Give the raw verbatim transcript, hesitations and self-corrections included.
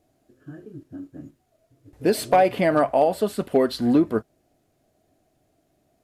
hiding something. This spy camera also supports looper